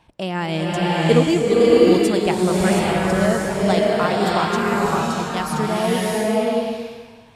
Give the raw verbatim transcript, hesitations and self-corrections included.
And it'll be really cool to like get her perspective. Like I was watching her content yesterday